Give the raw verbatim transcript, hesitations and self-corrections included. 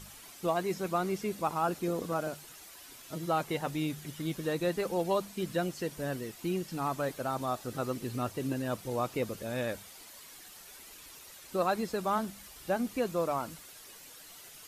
तो आज इस रबानी सी पहाड़ के ऊपर अल्लाह के हबीब तशरीफ ले गए थे। ओहद की जंग से पहले तीन सहाबा कराम आप इस नासिब मैंने आपको वाक़या बताया है। तो हाजी साहबान जंग के दौरान